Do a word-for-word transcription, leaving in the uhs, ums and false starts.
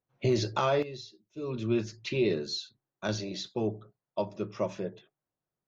His eyes filled with tears as he spoke of the Prophet.